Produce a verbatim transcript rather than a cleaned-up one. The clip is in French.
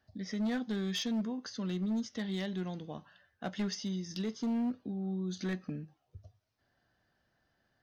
Les seigneurs de Schönburg sont les ministériels de l'endroit, appelés aussi Zletin ou Zletten.